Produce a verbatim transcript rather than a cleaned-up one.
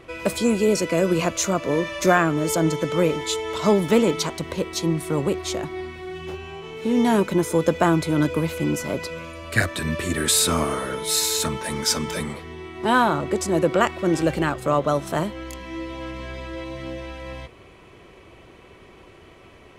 A few years ago we had trouble, drowners under the bridge. The whole village had to pitch in for a witcher. Who now can afford the bounty on a griffin's head? Captain Peter Sars, something something. Ah, good to know the Black One's looking out for our welfare.